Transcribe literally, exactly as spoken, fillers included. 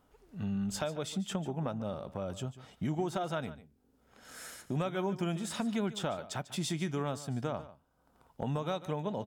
음, 사연과 신청곡을 만나봐야죠. 육오사사 님. 음악 앨범 들은 지 삼 개월 차 잡지식이 늘어났습니다. 엄마가 그런 건